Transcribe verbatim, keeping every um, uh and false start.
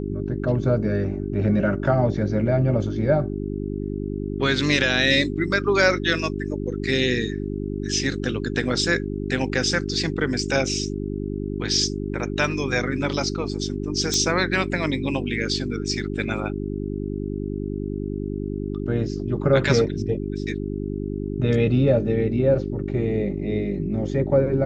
no te causa de, de generar caos y hacerle daño a la sociedad? Pues mira, en primer lugar, yo no tengo por qué decirte lo que tengo que hacer, tengo que hacer. Tú siempre me estás, pues, tratando de arruinar las cosas. Entonces, a ver, yo no tengo ninguna obligación de decirte nada. Pues yo creo ¿Acaso que crees que de- puedo decir? deberías, deberías, porque eh, no sé cuál es la